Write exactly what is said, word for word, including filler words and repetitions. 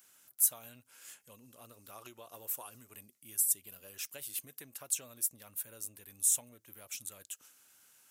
Zahlen, ja, und unter anderem darüber, aber vor allem über den E S C generell spreche ich mit dem Taz-Journalisten Jan Feddersen, der den Songwettbewerb schon seit